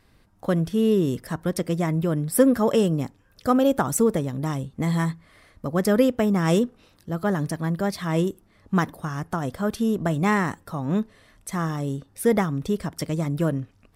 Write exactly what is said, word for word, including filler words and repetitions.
คนที่ขับรถจักรยานยนต์ซึ่งเขาเองเนี่ยก็ไม่ได้ต่อสู้แต่อย่างใดนะคะบอกว่าจะรีบไปไหนแล้วก็หลังจากนั้นก็ใช้หมัดขวาต่อยเข้าที่ใบหน้าของชายเสื้อดำที่ขับจักรยานยนต์